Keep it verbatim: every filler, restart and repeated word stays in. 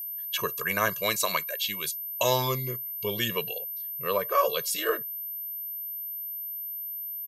She scored thirty-nine points, something like that. She was unbelievable. And we we're like, oh, let's see her.